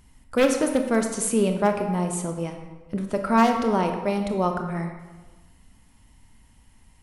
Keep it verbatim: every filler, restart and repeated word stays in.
Grace was the first to see and recognize Sylvia, and with a cry of delight ran to welcome her.